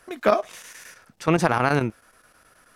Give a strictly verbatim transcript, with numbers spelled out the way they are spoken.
합니까? 저는 잘 안 하는.